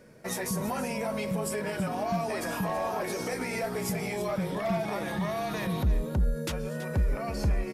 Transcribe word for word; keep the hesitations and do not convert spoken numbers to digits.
Chasing money got me posted in the hallways. Baby, I can tell you all the riding.